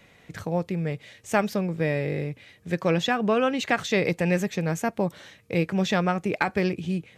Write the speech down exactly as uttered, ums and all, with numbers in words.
להתחרות עם סמסונג ו... וכל השאר. בואו לא נשכח שאת הנזק שנעשה פה, כמו שאמרתי, אפל היא